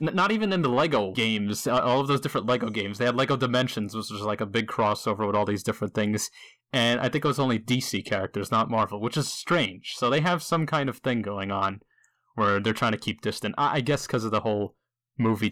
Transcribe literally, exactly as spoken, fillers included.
N- not even in the Lego games, uh, all of those different Lego games. They had Lego Dimensions, which was like a big crossover with all these different things. And I think it was only D C characters, not Marvel, which is strange. So they have some kind of thing going on where they're trying to keep distant. I, I guess because of the whole movie